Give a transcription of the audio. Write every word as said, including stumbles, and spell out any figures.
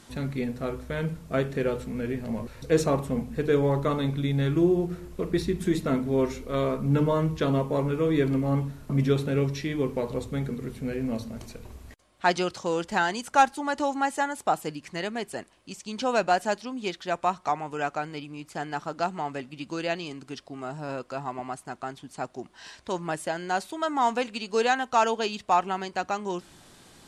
կենթարկվեն այդ թերացումների համար։ Այս հարցում հետևողական ենք լինելու, որպեսզի ցույց տանք, որ նման ճանապարհներով եւ նման միջոցներով չի, որ պատրաստում ենք ընտրություններին մասնակցել։ Հաջորդ խորհրդարանից կարծում է Թովմասյանը սպասելիքները մեծ են, իսկ ինչով է բացատրում Երկրապահ կամավորականների միության նախագահ Մանվել Գրիգորյանի ընդգրկումը Հ Հ Կ համամասնական ցուցակում։ Թովմասյանն ասում է, Մանվել Գրիգորյանը կարող է իր պարլամենտական գործ